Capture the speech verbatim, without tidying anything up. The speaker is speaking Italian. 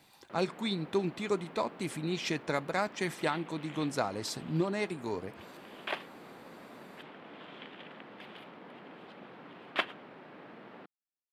Al quinto un tiro di Totti finisce tra braccia e fianco di Gonzalez, non è rigore.